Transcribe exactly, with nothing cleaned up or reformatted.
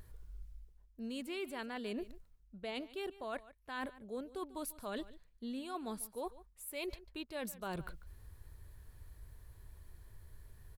নিজেই জানালেন, ব্যাঙ্কের পর তাঁর গন্তব্যস্থল লিয়ঁ মস্কো সেন্ট পিটার্সবার্গ।